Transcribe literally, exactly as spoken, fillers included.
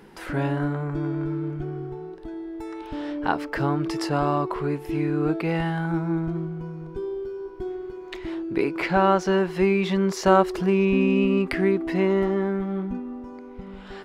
Friend, I've come to talk with you again, because a vision softly creeping